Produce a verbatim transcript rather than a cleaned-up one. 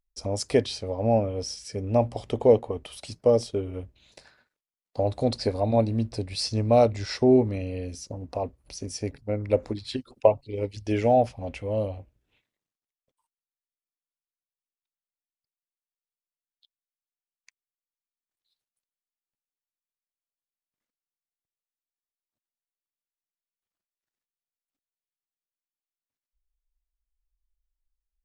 C'est un sketch, c'est vraiment, euh, c'est n'importe quoi, quoi. Tout ce qui se passe, euh, te rendre compte que c'est vraiment limite du cinéma, du show, mais ça, on parle, c'est c'est quand même de la politique, on parle de la vie des gens, enfin, tu vois.